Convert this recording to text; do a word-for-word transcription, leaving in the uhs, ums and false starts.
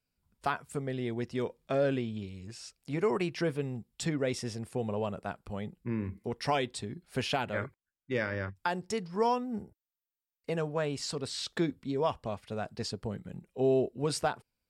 that familiar with your early years. You'd already driven two races in Formula One at that point, mm. or tried to, for Shadow. Yeah. yeah, yeah. And did Ron, in a way, sort of scoop you up after that disappointment? Or was that